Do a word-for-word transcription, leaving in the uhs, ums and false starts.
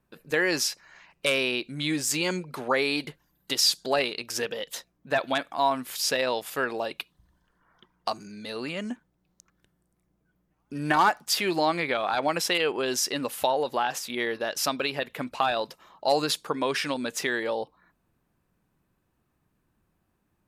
there is a museum grade display exhibit that went on sale for like a million not too long ago. I want to say it was in the fall of last year that somebody had compiled all this promotional material